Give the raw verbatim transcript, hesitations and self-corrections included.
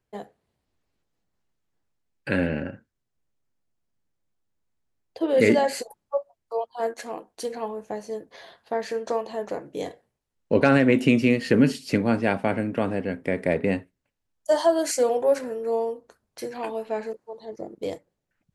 嗯，特别是在诶，实际生活中，它常经常会发现发生状态转变。我刚才没听清，什么情况下发生状态这改改变？在它的使用过程中，经常会发生状态转变。